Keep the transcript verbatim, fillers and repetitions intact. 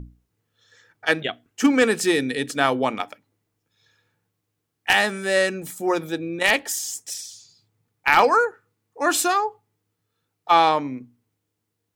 And yep. two minutes in, it's now one nothing. And then for the next hour or so, um,